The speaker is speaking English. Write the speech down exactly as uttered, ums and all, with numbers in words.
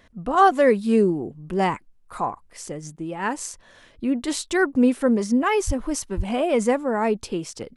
"Bother you, Black Cock," says the ass. "You disturbed me from as nice a wisp of hay as ever I tasted.